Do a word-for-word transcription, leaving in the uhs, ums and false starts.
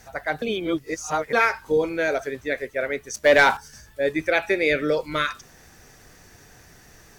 attaccante Limio e là con la Fiorentina che chiaramente spera eh, di trattenerlo, ma